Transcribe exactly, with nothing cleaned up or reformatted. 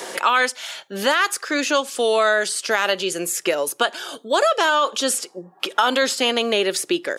ours, that's crucial for strategies and skills. But what about just understanding native speakers?